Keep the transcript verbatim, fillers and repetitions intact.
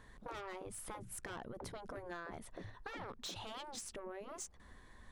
"Why," said Scott with twinkling eyes, "I don't change stories.